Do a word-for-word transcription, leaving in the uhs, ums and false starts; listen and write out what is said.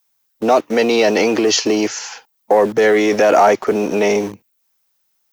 Not many an English leaf or berry that I couldn't name.